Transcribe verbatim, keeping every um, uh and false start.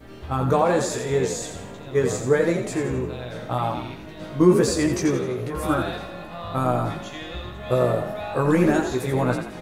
Uh, God is, is, is ready to uh, move us into a different uh, uh, arena, if you want to